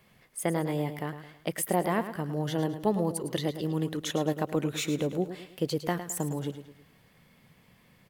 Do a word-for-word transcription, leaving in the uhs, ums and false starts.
Senanajaca, extra dávka môže len pomôcť udržať imunitu človeka po dlhšiu dobu, keďže tá sa môže